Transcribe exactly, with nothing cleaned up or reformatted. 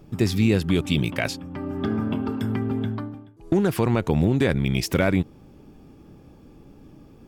vías bioquímicas. Una forma común de administrar